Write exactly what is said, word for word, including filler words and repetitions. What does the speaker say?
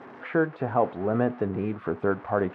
structured to help limit the need for third-party